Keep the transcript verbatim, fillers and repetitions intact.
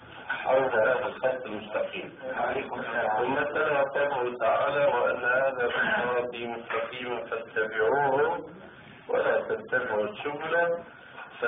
حول هذا الخط المستقيم. والمسألة قوله تعالى وأن هذا صراطي مستقيما فاتبعوه ولا تتبعوا السبل